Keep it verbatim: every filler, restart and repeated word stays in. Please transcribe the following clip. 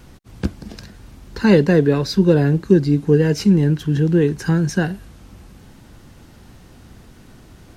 他也代表苏格兰各级国家青年足球队参赛。